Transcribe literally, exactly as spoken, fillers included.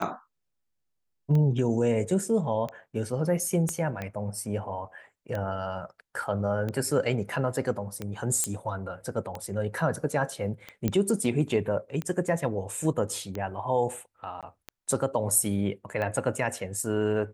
嗯，有诶，就是哦，有时候在线下买东西哦，呃，可能就是诶，你看到这个东西，你很喜欢的这个东西呢，你看到这个价钱，你就自己会觉得，诶，这个价钱我付得起呀、然后啊、这个东西，OK 啦，这个价钱是